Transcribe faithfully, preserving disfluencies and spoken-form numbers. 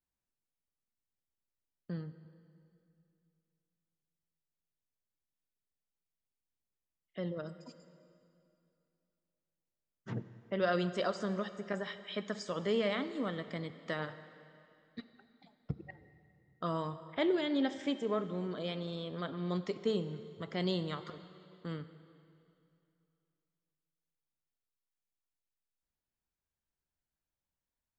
امم. حلو قوي. حلو قوي. انت اصلا رحت كذا حته في السعوديه يعني ولا كانت؟ اه حلو، يعني لفيتي برضو م- يعني م- منطقتين مكانين يعتبر. امم.